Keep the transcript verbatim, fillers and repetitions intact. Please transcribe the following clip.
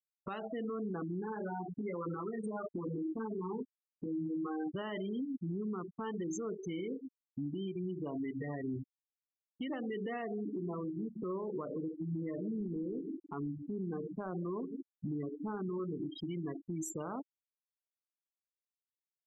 Parthenon na mnara pia wanaweza kuonekana kwenye mandhari nyuma pande zote mbili za medali. Kila medali ina uzito wa elfu mia nne hamsini na tano mia tano na ishirini na tisa